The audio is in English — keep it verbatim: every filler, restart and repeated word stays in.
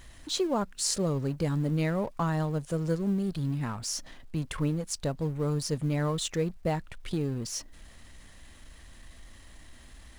She walked slowly down the narrow aisle of the little meeting house, between its double rows of narrow, straight-backed pews.